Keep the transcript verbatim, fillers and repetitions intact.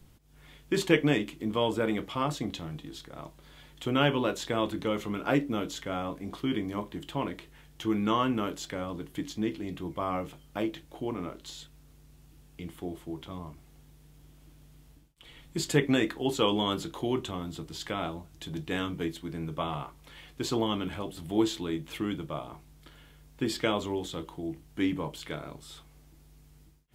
This technique involves adding a passing tone to your scale to enable that scale to go from an eight note scale, including the octave tonic, to a nine note scale that fits neatly into a bar of eight quarter notes in four four time. This technique also aligns the chord tones of the scale to the downbeats within the bar. This alignment helps voice lead through the bar. These scales are also called bebop scales.